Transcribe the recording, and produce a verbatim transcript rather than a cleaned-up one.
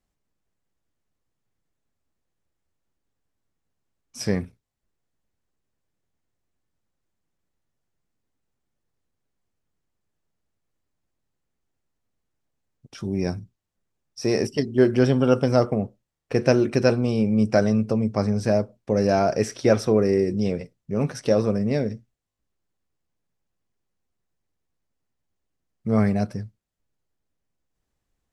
Sí, su vida. Sí, es que yo, yo siempre lo he pensado como, ¿qué tal, qué tal mi, mi talento, mi pasión sea por allá esquiar sobre nieve? Yo nunca he esquiado sobre nieve, imagínate.